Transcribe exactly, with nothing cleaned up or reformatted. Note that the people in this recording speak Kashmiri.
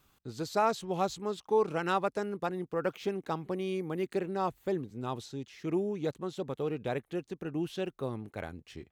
زٕساس وُہ ہَس منٛز کوٚر رناوتن پنٕنۍ پروڈکشن کمپنی منیکرنیکا فلمز ناوٕ سۭتۍ شروٗع، یَتھ منٛز سۄ بطور ڈایریکٹر تہٕ پروڈیوسر کٲم کران چھِ۔